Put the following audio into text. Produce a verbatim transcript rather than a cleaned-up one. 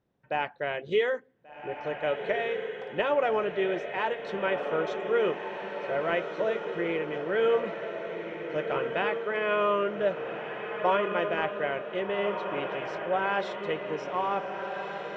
background here. I'm going to click OK. Now what I want to do is add it to my first room. So I right-click, create a new room, click on background, find my background image, B G Splash, take this off,